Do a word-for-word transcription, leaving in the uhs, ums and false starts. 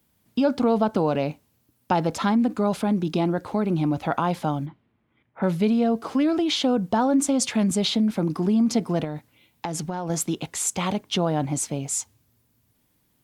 Il Trovatore, by the time the girlfriend began recording him with her iPhone. Her video clearly showed Balance's transition from gleam to glitter, as well as the ecstatic joy on his face.